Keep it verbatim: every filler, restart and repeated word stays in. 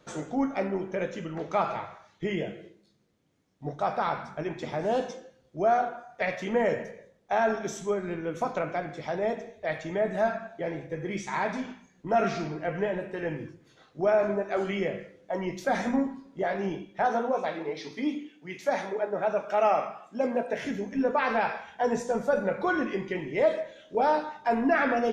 نقول أن تراتيب المقاطعة هي مقاطعة الامتحانات واعتماد الفترة نتاع الامتحانات، اعتمادها يعني تدريس عادي. نرجو من أبنائنا التلاميذ ومن الأولياء أن يتفهموا يعني هذا الوضع اللي نعيشوا فيه، ويتفهموا أن هذا القرار لم نتخذه إلا بعد أن استنفذنا كل الإمكانيات، وأن نعمل